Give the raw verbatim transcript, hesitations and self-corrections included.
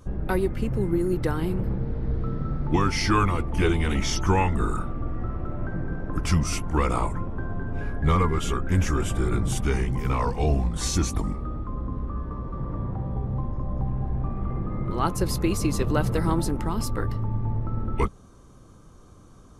Are your people really dying? We're sure not getting any stronger. We're too spread out. None of us are interested in staying in our own system. Lots of species have left their homes and prospered.